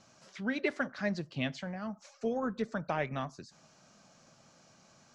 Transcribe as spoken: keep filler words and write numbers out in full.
three different kinds of cancer now, four different diagnoses.